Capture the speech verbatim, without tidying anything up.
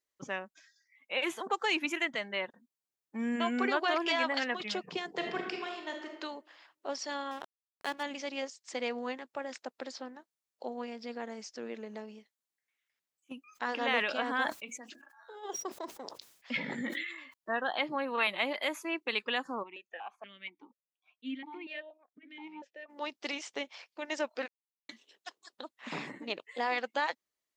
O sea, es un poco difícil de entender. No, pero no igual queda muy choqueante porque imagínate tú, o sea, analizarías, ¿seré buena para esta persona o voy a llegar a destruirle la vida? Sí, haga claro, lo que ajá, haga. Exacto. La verdad es muy buena, es, es mi película favorita hasta el momento. Y la tuya me dejaste muy triste con esa película. Mira, la verdad,